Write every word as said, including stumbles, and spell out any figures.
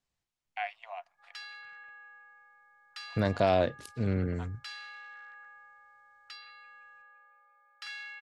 あ、いいわ、と思って。なんか、うん。